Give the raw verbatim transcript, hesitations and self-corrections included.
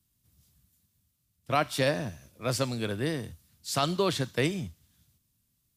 திராட்சை ரசம்ங்கிறது சந்தோஷத்தை